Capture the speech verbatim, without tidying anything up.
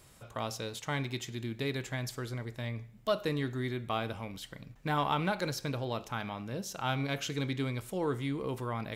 process, trying to get you to do data transfers and everything, but then you're greeted by the home screen. Now, I'm not going to spend a whole lot of time on this. I'm actually going to be doing a full review over on